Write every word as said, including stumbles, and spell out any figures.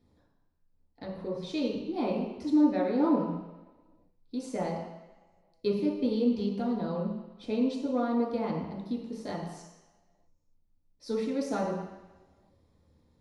And quoth she, Nay, 'tis my very own. He said, If it be indeed thine own, change the rhyme again and keep the sense. So she recited,